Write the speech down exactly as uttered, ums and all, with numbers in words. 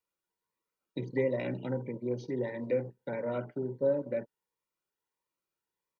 If they land on a previously landed paratrooper, that